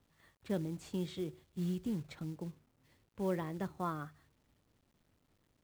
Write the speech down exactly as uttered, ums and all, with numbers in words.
这门亲事一定成功，不然的话，